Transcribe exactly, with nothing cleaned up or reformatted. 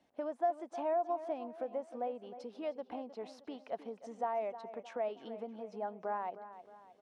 It was thus a terrible thing for this lady to hear the painter speak of his desire to portray even his young bride.